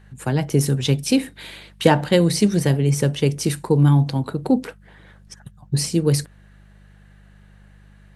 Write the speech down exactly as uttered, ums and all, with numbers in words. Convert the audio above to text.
Voilà tes objectifs. Puis après aussi, vous avez les objectifs communs en tant que couple. Aussi, où est-ce